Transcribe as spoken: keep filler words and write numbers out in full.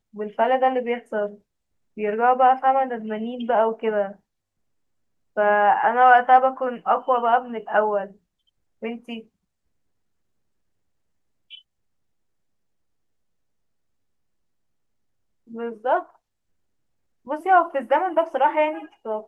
بالفعل ده اللي بيحصل. بيرجعوا بقى فاهمة ندمانين بقى وكده. فأنا وقتها بكون أقوى بقى من الأول. وانتي؟ بالظبط. بصي، هو في الزمن ده بصراحة يعني